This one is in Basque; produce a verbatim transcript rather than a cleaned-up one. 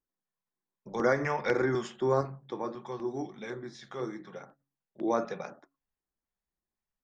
Goraño herri hustuan topatuko dugu lehenbiziko egitura: uhate bat.